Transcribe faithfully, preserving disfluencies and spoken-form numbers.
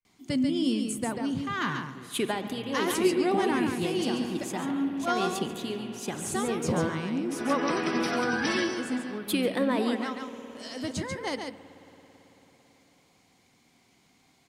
the needs that we have. 举办第六届演讲比赛，下面请听详细内容。据 N Y E。The term that